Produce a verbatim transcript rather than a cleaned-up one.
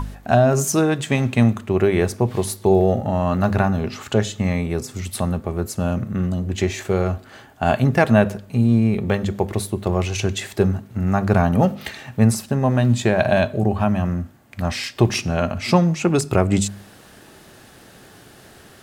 z dźwiękiem, który jest po prostu nagrany już wcześniej, jest wrzucony powiedzmy gdzieś w internet i będzie po prostu towarzyszyć w tym nagraniu. Więc w tym momencie uruchamiam nasz sztuczny szum, żeby sprawdzić.